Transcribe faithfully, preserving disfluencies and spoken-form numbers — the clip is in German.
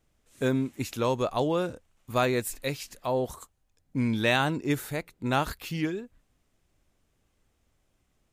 Ähm, ich glaube, Aue war jetzt echt auch ein Lerneffekt nach Kiel.